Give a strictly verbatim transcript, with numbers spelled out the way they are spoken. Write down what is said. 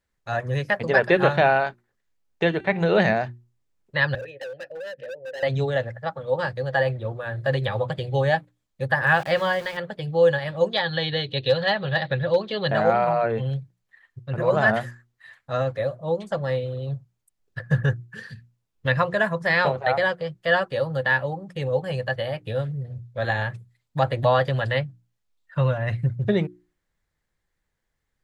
Ờ, nhiều khi khách Hình cũng như là bắt tiếp cho ờ, kha- tiếp cho khách nữ hả? nam nữ gì tôi cũng bắt uống á, kiểu người ta đang vui là người ta bắt mình uống à, kiểu người ta đang dụ mà người ta đi nhậu mà có chuyện vui á, người ta à, em ơi nay anh có chuyện vui nè em uống cho anh ly đi, kiểu kiểu thế, mình phải mình phải uống chứ mình Trời đâu uống không ừ, ơi, mình mình phải uống uống hết. hả? Ờ, kiểu uống xong rồi mà không, cái đó không Xong sao, tại cái sao? đó cái, cái đó kiểu người ta uống, khi mà uống thì người ta sẽ kiểu gọi là bo tiền bo cho mình ấy, không rồi. Thế thì